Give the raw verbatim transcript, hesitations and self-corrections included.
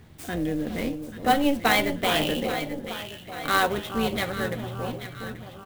Under the Bay? Bunyan's by the Bay, uh, which we had never heard of before.